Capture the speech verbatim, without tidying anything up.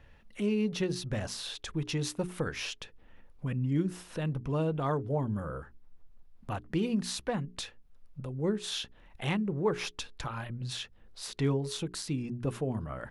Age is best, which is the first, when youth and blood are warmer. But being spent, the worse and worst times still succeed the former.